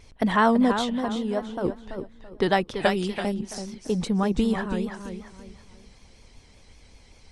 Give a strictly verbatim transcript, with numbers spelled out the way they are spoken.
And how and much how honey of hope did I carry hence into my beehive?